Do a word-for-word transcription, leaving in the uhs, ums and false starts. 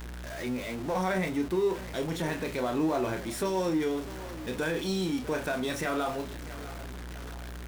en, en, vos sabés, en YouTube hay mucha gente que evalúa los episodios, entonces, y pues también se habla mucho